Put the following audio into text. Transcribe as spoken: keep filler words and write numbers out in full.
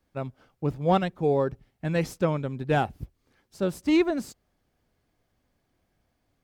them with one accord, and they stoned him to death. So Stephen's